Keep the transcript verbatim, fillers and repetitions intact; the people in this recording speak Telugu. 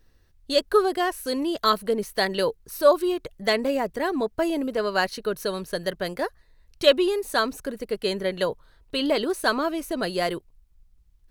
ఎక్కువగా సున్నీ ఆఫ్ఘనిస్తాన్లో సోవియట్ దండయాత్ర ముప్పై ఎనిమిదవ వార్షికోత్సవం సందర్భంగా టెబియన్ సాంస్కృతిక కేంద్రంలో పిల్లలు సమావేశం అయ్యారు.